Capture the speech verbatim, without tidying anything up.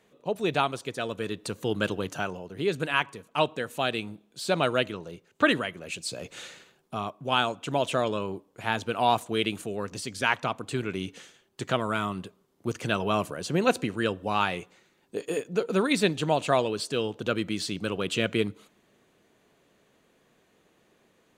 Hopefully Adames gets elevated to full middleweight title holder. He has been active out there fighting semi-regularly, pretty regularly, I should say, uh, while Jermall Charlo has been off waiting for this exact opportunity to come around with Canelo Alvarez. I mean, let's be real, why? The, the reason Jermall Charlo is still the W B C middleweight champion,